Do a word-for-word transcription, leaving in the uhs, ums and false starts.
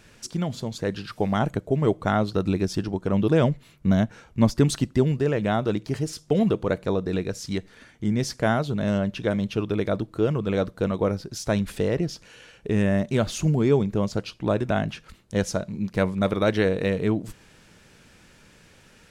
que não são sede de comarca, como é o caso da delegacia de Boqueirão do Leão, né, nós temos que ter um delegado ali que responda por aquela delegacia. E nesse caso, né, antigamente era o delegado Cano, o delegado Cano agora está em férias, é, e assumo eu, então, essa titularidade. Essa, que na verdade é, é eu...